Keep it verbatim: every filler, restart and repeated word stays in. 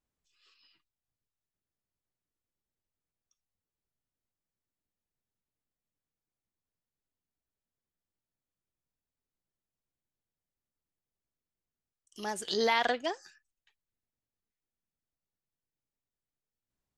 Más larga.